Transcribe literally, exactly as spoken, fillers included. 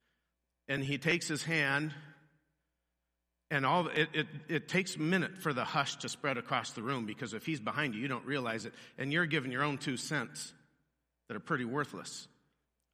And he takes his hand, and all it, it, it takes a minute for the hush to spread across the room, because if he's behind you, you don't realize it, and you're giving your own two cents that are pretty worthless.